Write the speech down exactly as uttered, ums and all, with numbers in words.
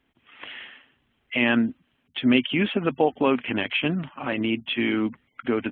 And to make use of the bulk load connection, I need to go to